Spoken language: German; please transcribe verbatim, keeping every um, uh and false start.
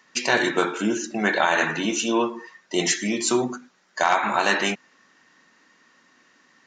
Die Richter überprüften mit einem Review den Spielzug, gaben allerdings